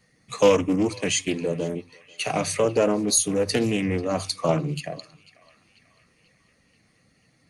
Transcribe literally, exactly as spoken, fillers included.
کارگروه تشکیل دادند که افراد در آن به صورت نیمه وقت کار می‌کردند.